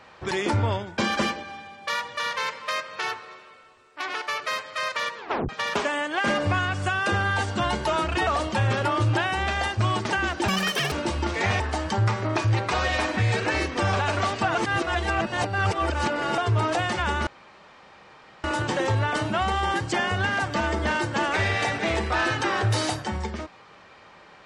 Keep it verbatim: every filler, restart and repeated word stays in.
Primo, te la pasas con torreo, pero me gusta que estoy en mi ritmo. La rumba mayor de la burrada morena, de la noche a la mañana. Que mi pana